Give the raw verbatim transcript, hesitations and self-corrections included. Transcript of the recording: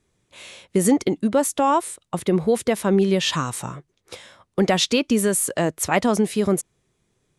Wir sind in Übersdorf auf dem Hof der Familie Schafer. Und da steht dieses äh, zweitausendvierundzwanzig